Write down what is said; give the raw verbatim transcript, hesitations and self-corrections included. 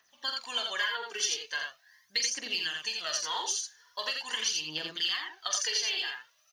pot col·laborar en el projecte, bé escrivint articles nous o bé corregint i ampliant els que ja hi ha.